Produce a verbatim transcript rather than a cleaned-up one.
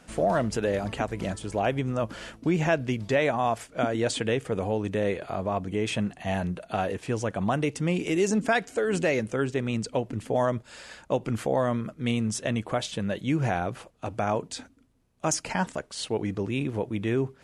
forum today on Catholic Answers Live, even though we had the day off uh, yesterday for the Holy Day of Obligation, and uh, it feels like a Monday to me. It is, in fact, Thursday, and Thursday means open forum. Open forum means any question that you have about us Catholics, what we believe, what we do.